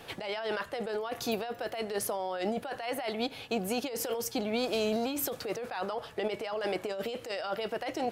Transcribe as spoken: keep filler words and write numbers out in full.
D'ailleurs, il y a Martin Benoît qui va peut-être de son euh, hypothèse à lui. Il dit que selon ce qu'il lui il lit sur Twitter, pardon, le météore, la météorite euh, aurait peut-être une